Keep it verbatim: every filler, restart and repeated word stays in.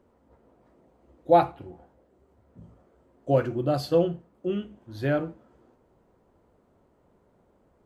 quatro. Código da ação um zero